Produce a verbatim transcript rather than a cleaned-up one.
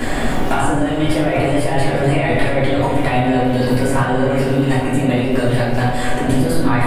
असं जर मी बॅटरीचा चार्ज करण्यासाठी अठरा बॅटरीला खूप टाईम लागतो, तुमचं सहा हजार वॉटचं तुम्ही नक्कीच इमॅजिन करू शकता. तुमचं स्मार्टफोन